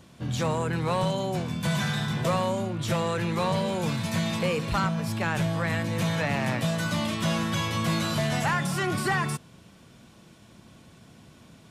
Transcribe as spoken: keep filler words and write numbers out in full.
Jordan, roll, roll, Jordan, roll. Hey, Papa's got a brand new bag. Action Jackson.